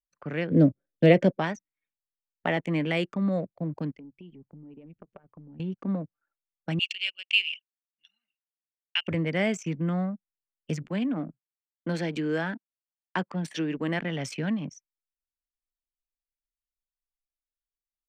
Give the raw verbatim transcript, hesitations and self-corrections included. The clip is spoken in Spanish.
correo, no, no era capaz para tenerla ahí como con contentillo, como diría mi papá, como ahí como pañito de agua tibia. Aprender a decir no es bueno, nos ayuda a construir buenas relaciones.